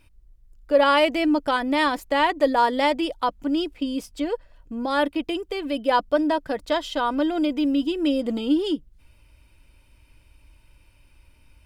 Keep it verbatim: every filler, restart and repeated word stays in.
कराए दे मकानै आस्तै दलालै दी अपनी फीस च मार्केटिंग ते विज्ञापन दा खर्चा शामल होने दी मिगी मेद नेईं ही।